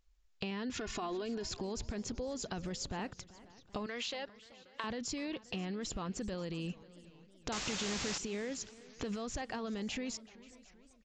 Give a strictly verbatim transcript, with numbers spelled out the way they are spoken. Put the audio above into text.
and for following the school's principles of respect, ownership, attitude, and responsibility. Doctor Jennifer Sears, the Vilsack Elementary